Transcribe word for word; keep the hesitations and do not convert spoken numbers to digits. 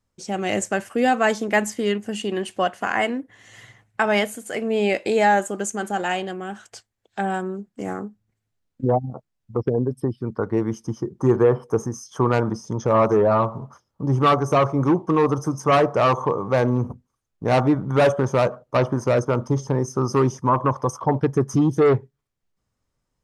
mehr ist, weil früher war ich in ganz vielen verschiedenen Sportvereinen, aber jetzt ist es irgendwie eher so, dass man es alleine macht. Ähm, ja. Ja, das ändert sich und da gebe ich dich, dir recht, das ist schon ein bisschen schade, ja. Und ich mag es auch in Gruppen oder zu zweit, auch wenn, ja, wie beispielsweise, beispielsweise beim Tischtennis oder so, ich mag noch das Kompetitive,